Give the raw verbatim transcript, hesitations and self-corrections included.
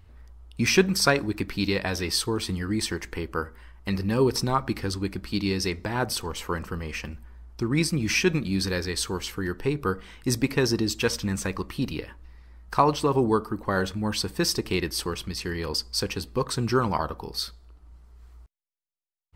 You shouldn't cite Wikipedia as a source in your research paper, and no, it's not because Wikipedia is a bad source for information. The reason you shouldn't use it as a source for your paper is because it is just an encyclopedia. College-level work requires more sophisticated source materials, such as books and journal articles.